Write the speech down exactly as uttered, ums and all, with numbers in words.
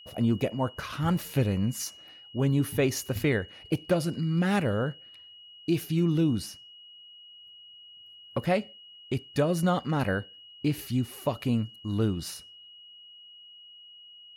and you'll get more confidence when you face the fear. It doesn't matter if you lose. Okay? It does not matter if you fucking lose.